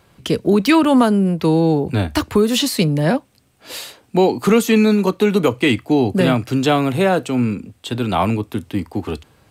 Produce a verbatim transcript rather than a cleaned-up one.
이렇게 오디오로만도 네. 딱 보여주실 수 있나요? 뭐 그럴 수 있는 것들도 몇 개 있고 그냥 네. 분장을 해야 좀 제대로 나오는 것들도 있고 그렇죠.